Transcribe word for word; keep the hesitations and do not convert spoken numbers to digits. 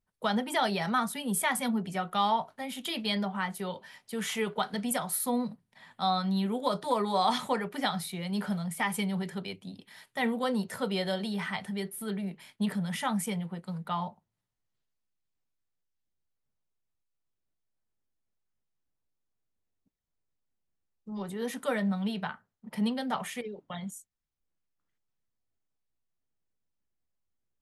管得比较严嘛，所以你下限会比较高。但是这边的话就就是管得比较松，嗯、你如果堕落或者不想学，你可能下限就会特别低；但如果你特别的厉害、特别自律，你可能上限就会更高。我觉得是个人能力吧，肯定跟导师也有关系。